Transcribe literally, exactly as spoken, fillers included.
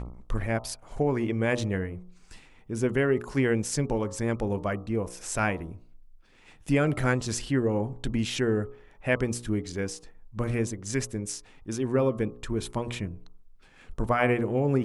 perhaps wholly imaginary, is a very clear and simple example of ideal society. The unconscious hero, to be sure, happens to exist, but his existence is irrelevant to his function, provided only